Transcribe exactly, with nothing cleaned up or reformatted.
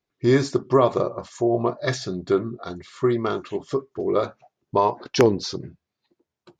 He is the brother of former Essendon and Fremantle footballer Mark Johnson.